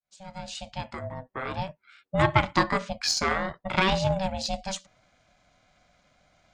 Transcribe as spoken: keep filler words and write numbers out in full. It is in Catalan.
de xiqueta amb el pare, no pertoca fixar règim de visites